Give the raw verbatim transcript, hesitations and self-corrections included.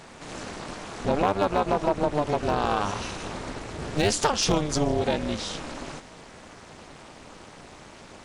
Bla bla bla bla bla bla bla bla bla bla. Ist doch schon so, oder nicht?